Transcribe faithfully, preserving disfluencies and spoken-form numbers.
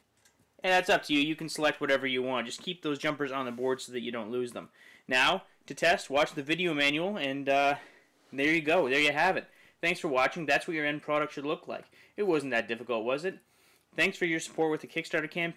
And that's up to you. You can select whatever you want. Just keep those jumpers on the board so that you don't lose them. Now, to test, watch the video manual, and uh, there you go. There you have it. Thanks for watching. That's what your end product should look like. It wasn't that difficult, was it? Thanks for your support with the Kickstarter campaign.